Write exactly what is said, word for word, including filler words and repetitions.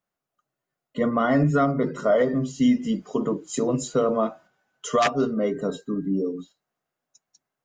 Gemeinsam betreiben sie die Produktionsfirma Troublemaker Studios.